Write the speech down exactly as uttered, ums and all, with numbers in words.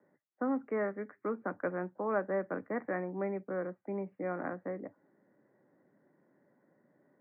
samas keeras üks plussakas end poole tee peal kerre ning mõni pööras finišijoonele selja.